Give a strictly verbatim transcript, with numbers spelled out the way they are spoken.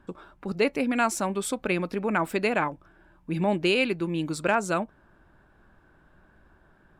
por determinação do Supremo Tribunal Federal. O irmão dele, Domingos Brazão,